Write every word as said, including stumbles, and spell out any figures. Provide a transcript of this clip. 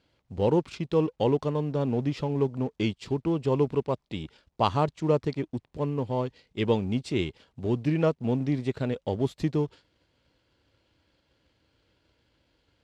বরফ-শীতল অলকানন্দা নদী সংলগ্ন এই ছোট জলপ্রপাতটি পাহাড়চূড়া থেকে উৎপন্ন হয় এবং নীচে বদ্রীনাথ মন্দির যেখানে অবস্থিত